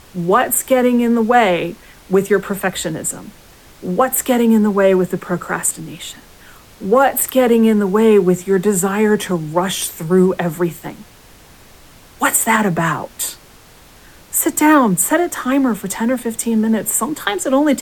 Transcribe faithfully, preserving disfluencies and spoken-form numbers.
What's getting in the way with your perfectionism? What's getting in the way with the procrastination? What's getting in the way with your desire to rush through everything? What's that about? Sit down, set a timer for ten or fifteen minutes. Sometimes it only